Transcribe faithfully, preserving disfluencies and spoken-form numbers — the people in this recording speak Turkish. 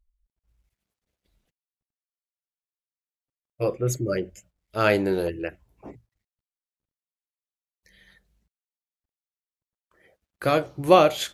Godless Mind. Aynen öyle. Ka- Var.